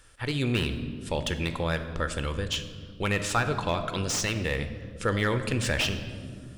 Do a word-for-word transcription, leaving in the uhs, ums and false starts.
How do you mean, faltered Nikolai Parfenovitch, when at five o'clock on the same day, from your own confession,